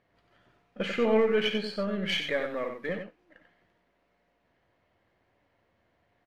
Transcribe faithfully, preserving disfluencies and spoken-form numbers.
Acuɣer ulac ass-a imceyyɛen Ṛebbi?